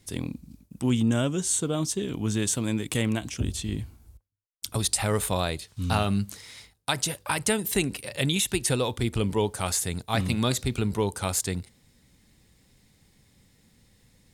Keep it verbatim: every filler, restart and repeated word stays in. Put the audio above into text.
thing. Were you nervous about it? Or was it something that came naturally to you? I was terrified. Mm. Um, I, ju- I don't think, and you speak to a lot of people in broadcasting, I mm. think most people in broadcasting